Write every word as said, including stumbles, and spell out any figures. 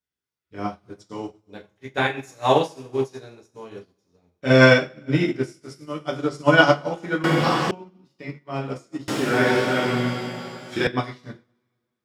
Ja, let's go. Und dann kriegt deins raus und holst dir dann das Neue sozusagen. Äh, nee, das, das, also das Neue hat auch wieder nur ein Datum. Ich denke mal, dass ich, äh, ähm, vielleicht mache ich eine